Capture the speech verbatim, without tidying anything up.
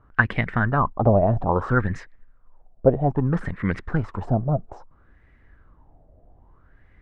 I can't find out, although I asked all the servants, but it has been missing from its place for some months.